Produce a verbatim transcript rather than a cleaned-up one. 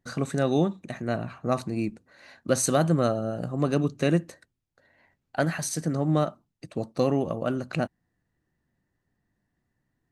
دخلوا فينا جون احنا هنعرف نجيب. بس بعد ما هما جابوا التالت انا حسيت ان هما اتوتروا او قال لك لا.